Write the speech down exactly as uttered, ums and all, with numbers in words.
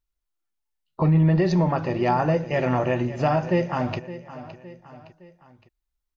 Con il medesimo materiale erano realizzate anche